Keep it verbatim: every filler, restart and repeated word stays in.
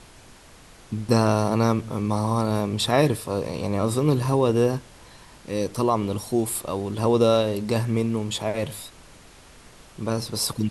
ده انا ما هو انا مش عارف، يعني اظن الهوا ده آه، طلع من الخوف، او الهوا ده جه منه، مش عارف. بس بس